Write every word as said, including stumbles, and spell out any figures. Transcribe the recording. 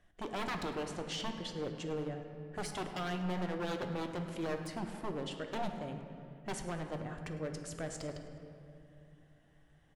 The other diggers looked sheepishly at Julia, who stood eyeing them in a way that made them feel too foolish for anything, as one of them afterwards expressed it.